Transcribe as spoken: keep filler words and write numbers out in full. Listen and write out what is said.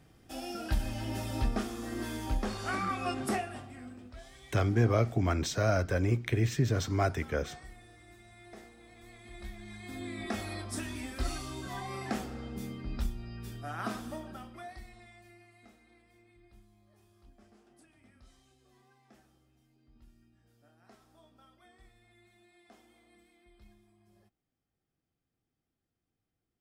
També va començar a tenir crisis asmàtiques.